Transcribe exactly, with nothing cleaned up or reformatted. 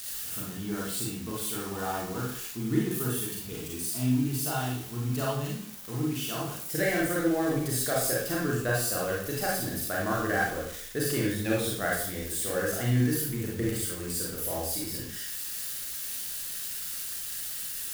from the New York City bookstore where I work. We read the first fifty pages, and we decide would we delve in or would we shelve it. Today on Furthermore, we discuss September's bestseller, The Testaments by Margaret Atwood. This came as no surprise to me at the store, as I knew this would be the biggest release of the fall season.